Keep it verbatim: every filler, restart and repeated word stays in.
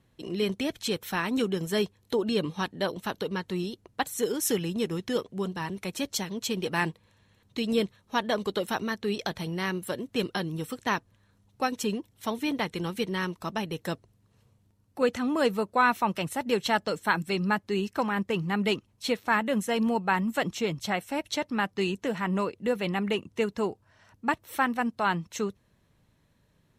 liên tiếp triệt phá nhiều đường dây, tụ điểm hoạt động phạm tội ma túy, bắt giữ xử lý nhiều đối tượng buôn bán cái chết trắng trên địa bàn. Tuy nhiên, hoạt động của tội phạm ma túy ở Thành Nam vẫn tiềm ẩn nhiều phức tạp. Quang Chính, phóng viên Đài Tiếng nói Việt Nam có bài đề cập. Cuối tháng mười vừa qua, Phòng Cảnh sát điều tra tội phạm về ma túy Công an tỉnh Nam Định triệt phá đường dây mua bán vận chuyển trái phép chất ma túy từ Hà Nội đưa về Nam Định tiêu thụ, bắt Phan Văn Toàn, trú